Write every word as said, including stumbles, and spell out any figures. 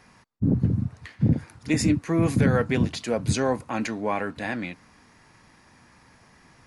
This improved their ability to absorb underwater damage.